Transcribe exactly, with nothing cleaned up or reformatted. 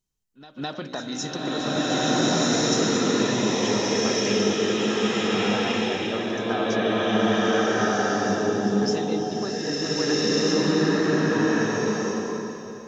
No, pero también siento que los colombianos tienen mucho marketing para la vida ahorita, o sea, pues el, el tipo es, es muy buena gente.